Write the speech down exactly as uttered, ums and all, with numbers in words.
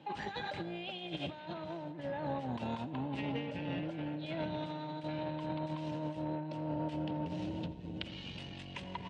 bao lòng nhau.